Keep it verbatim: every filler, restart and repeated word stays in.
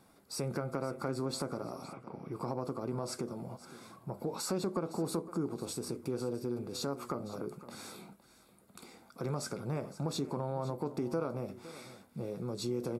戦艦から改造したから横幅とかありますけども、まあ、最初から高速空母として設計されてるんでシャープ感があるありますからね。もしこのまま残っていたらね、えーまあ、自衛隊